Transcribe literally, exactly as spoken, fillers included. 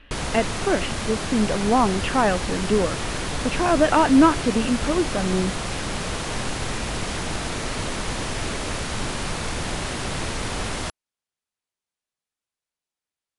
At first this seemed a long trial to endure, a trial that ought not to be imposed on me.